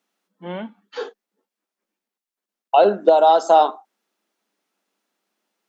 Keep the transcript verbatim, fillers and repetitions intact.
हम्म अल दरासा